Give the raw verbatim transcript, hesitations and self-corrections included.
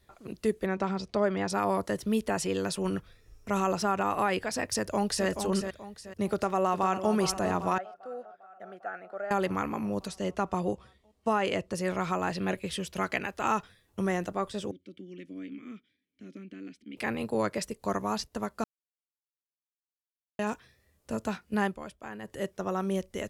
tyyppinen tahansa toimija sä oot, että mitä sillä sun rahalla saadaan aikaiseksi, että onko se, että sun se, se, niinku tavallaan vaan tavallaan omistaja vaihtuu ja mitään niinku reaalimaailman muutosta ei tapahdu, vai että sillä rahalla esimerkiksi just rakennetaan, no meidän tapauksessa uutta tuulivoimaa tai jotain tällaista, mikä niinku oikeasti korvaa sitten vaikka ja tota, näin poispäin, että et tavallaan miettiä, että